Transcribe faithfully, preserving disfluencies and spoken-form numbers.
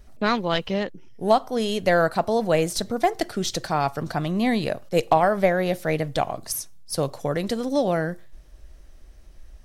Sounds like it. Luckily, there are a couple of ways to prevent the Kushtaka from coming near you. They are very afraid of dogs. So according to the lore,